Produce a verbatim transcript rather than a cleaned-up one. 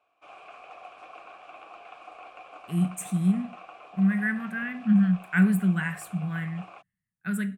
eighteen when my grandma died. Mm-hmm. I was the last one. I was like